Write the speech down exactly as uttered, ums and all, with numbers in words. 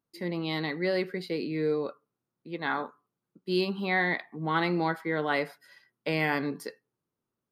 tuning in. I really appreciate you, you know, being here, wanting more for your life, and